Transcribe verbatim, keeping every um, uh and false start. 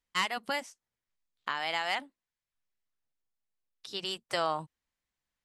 Claro, pues. A ver, a ver. Kirito.